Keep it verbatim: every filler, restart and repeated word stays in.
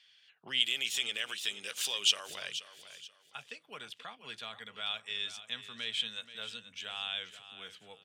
read anything and everything that flows our way. I think what it's probably talking about is information that doesn't jive with what